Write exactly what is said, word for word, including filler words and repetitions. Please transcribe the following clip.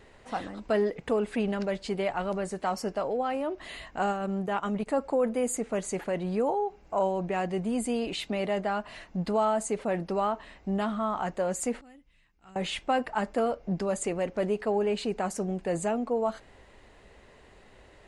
خپل ټول فری نمبر چې دی هغه به تاسو ته وایم د امریکا کوډ دی صفر صفر یو او بیا د دیزي شمیره دا دوا صفر دوا نه اته صفر شپږ اته دوه صفر په دې کولای شي تاسو مونږ ته زنګ وخت